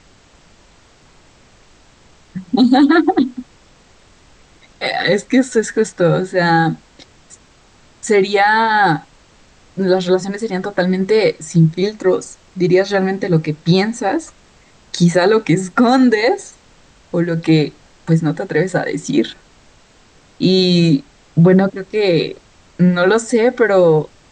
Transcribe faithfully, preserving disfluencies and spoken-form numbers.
Eh, Es que esto es justo, o sea, sería, las relaciones serían totalmente sin filtros. Dirías realmente lo que piensas, quizá lo que escondes o lo que pues no te atreves a decir. Y bueno, creo que no lo sé, pero